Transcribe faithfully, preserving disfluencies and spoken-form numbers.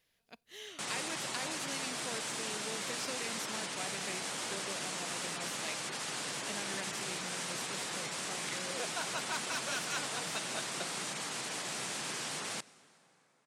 I was I was leaning towards the, well, if they're so damn smart, why did they build it on one of the most, like, an underground city in the most historic prime area?